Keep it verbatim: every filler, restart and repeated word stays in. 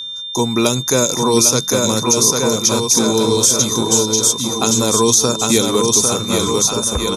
Con Blanca Rosa Camacho, Camacho, dos hijos, Ana Rosa y Alberto Fernández.